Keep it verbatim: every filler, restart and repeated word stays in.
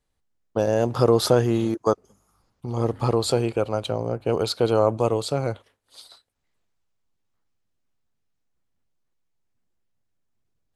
मैं भरोसा ही भर, भरोसा ही करना चाहूंगा कि इसका जवाब भरोसा है।